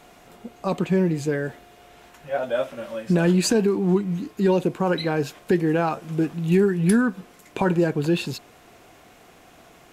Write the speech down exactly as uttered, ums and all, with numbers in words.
opportunities there. Yeah, definitely. So. Now you said you'll let the product guys figure it out, but you're you're part of the acquisitions.